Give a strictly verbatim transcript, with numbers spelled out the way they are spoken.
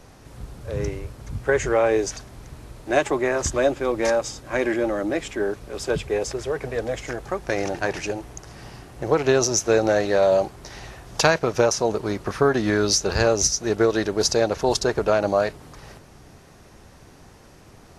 a pressurized natural gas, landfill gas, hydrogen, or a mixture of such gases, or it can be a mixture of propane and hydrogen. And what it is is then a uh, type of vessel that we prefer to use that has the ability to withstand a full stick of dynamite